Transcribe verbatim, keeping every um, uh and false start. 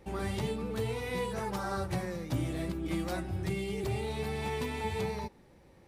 மேகமாக இறங்கி வந்தீரே.